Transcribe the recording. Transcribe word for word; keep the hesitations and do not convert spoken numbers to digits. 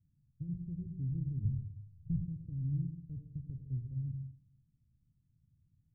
vingt-huit route de Vézelay, soixante et un mille quatre cent quatre-vingts